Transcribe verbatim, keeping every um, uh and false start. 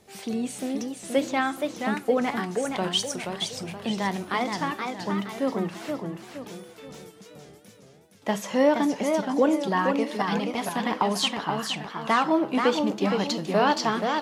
Fließend, Fließend sicher, sicher und ohne sicher, Angst ohne Deutsch, Angst, zu, Deutsch zu sprechen. In deinem Alltag, Alltag und Beruf. Und Das Hören, das Hören ist die Grundlage, ist die Grundlage für eine bessere Aussprache. Aussprache. Darum übe ich mit dir heute Wörter,